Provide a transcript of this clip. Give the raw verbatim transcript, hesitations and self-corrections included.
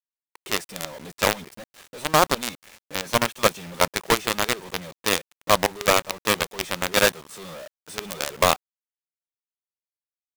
ケースっていうのがめっちゃ多いんですね。その後に、えー、その人たちに向かって小石を投げることによって、まあ、僕が例えば小石を投げられたとするので、するのであれば、